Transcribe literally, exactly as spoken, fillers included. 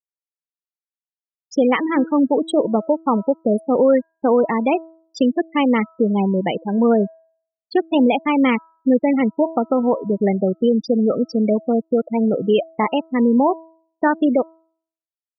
Triển lãm hàng không vũ trụ và quốc phòng quốc tế Seoul, Seoul a đếch, chính thức khai mạc từ ngày mười bảy tháng mười. Trước thềm lễ khai mạc, người dân Hàn Quốc có cơ hội được lần đầu tiên chiêm ngưỡng chiến đấu cơ siêu thanh nội địa ta ép hai mươi mốt do phi đội